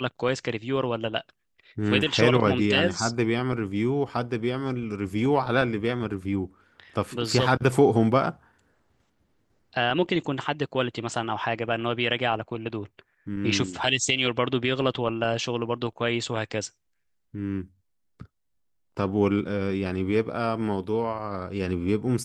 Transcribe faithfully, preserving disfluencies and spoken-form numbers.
لك كويس كريفيور ولا لا. امم فضل شغل حلوة دي، يعني ممتاز. حد بيعمل ريفيو وحد بيعمل ريفيو على اللي بيعمل ريفيو. طب في بالظبط. حد فوقهم بقى؟ آه ممكن يكون حد كواليتي مثلا او حاجه بقى، ان هو بيراجع على كل دول، يشوف امم هل السينيور برضو بيغلط ولا شغله برضو كويس وهكذا. امم طب وال آه، يعني بيبقى موضوع، يعني بيبقوا